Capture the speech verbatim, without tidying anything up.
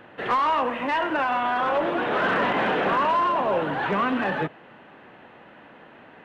Oh, hello. Oh, John has a